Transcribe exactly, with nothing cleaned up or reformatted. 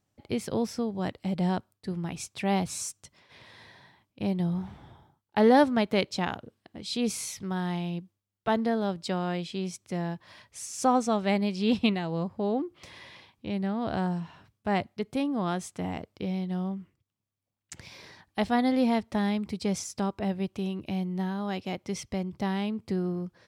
is also what add up to my stress. You know, I love my third child. She's my bundle of joy. She's the source of energy in our home, you know. Uh, but the thing was that, you know, I finally have time to just stop everything, and now I get to spend time to